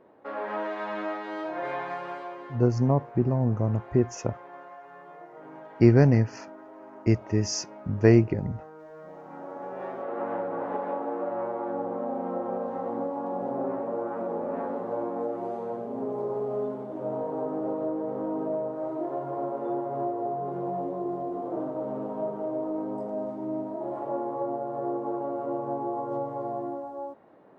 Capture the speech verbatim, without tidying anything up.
does not belong on a pizza, even if it is vegan.